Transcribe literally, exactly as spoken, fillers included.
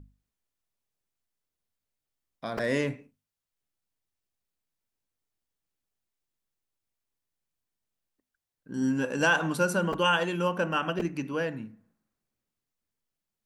على ايه؟ ل- لا، مسلسل موضوع عائلي اللي هو كان مع ماجد الكدواني.